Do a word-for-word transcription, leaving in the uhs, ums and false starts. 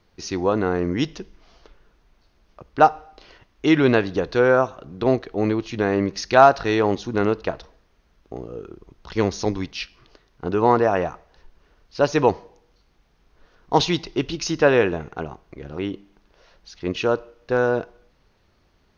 C un, un M huit. Hop là. Et le navigateur, donc on est au-dessus d'un M X quatre et en dessous d'un Note quatre. Euh, pris en sandwich. Un devant, un derrière. Ça c'est bon. Ensuite, Epic Citadel. Alors, galerie, screenshot.